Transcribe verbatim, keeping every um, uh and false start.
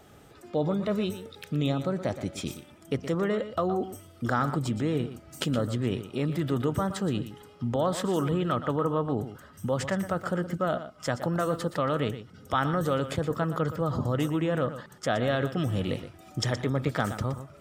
पवनटा भी निआं पर तातीछि। एतेबेले आउ गाँ को जीवे कि न जीवे एमती दो दो पाँच होई बस रु ओह्लई नटवर बाबू बसस्टाण्ड पाखरे थिबा चाकुंडा गछ तଳରେ पान जलखिया दुकान करथिबा हरिगुड़ियार चारिया आड़कू मुहेले। झाटीमाटी कांथ